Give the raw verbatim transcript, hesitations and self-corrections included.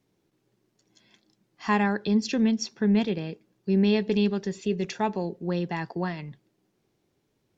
Had our instruments permitted it, we may have been able to see the trouble way back when.